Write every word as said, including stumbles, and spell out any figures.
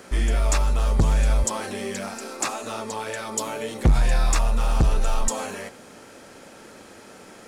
Я она моя мания, она моя маленькая, она, она маленькая.